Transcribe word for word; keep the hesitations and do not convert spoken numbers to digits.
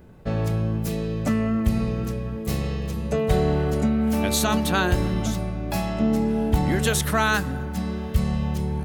And sometimes you're just crying